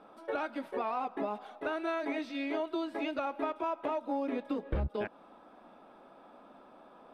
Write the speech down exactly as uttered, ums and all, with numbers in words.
Pra que fapa, tá na região do Zinga, vai papar o guri do cantor.